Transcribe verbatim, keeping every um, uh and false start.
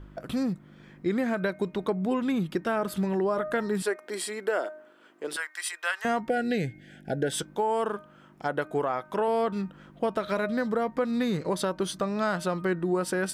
Hmm, ini ada kutu kebul nih. Kita harus mengeluarkan insektisida. Insektisidanya apa nih? Ada skor, ada kurakron. Wah, takarannya berapa nih? Oh, satu setengah sampai dua cc.